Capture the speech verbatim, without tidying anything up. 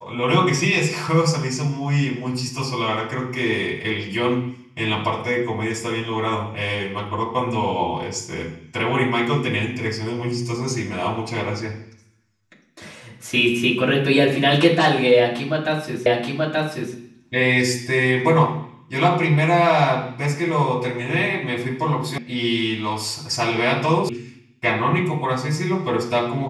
Lo único que sí, ese juego se me hizo muy, muy chistoso, la verdad creo que el guión en la parte de comedia está bien logrado. Eh, me acuerdo cuando este, Trevor y Michael tenían interacciones muy chistosas y me daba mucha gracia. Sí, sí, correcto. Y al final, ¿qué tal? Eh, ¿A quién mataste? ¿A quién mataste? Este, bueno, yo la primera vez que lo terminé me fui por la opción y los salvé a todos. Canónico, por así decirlo, pero está como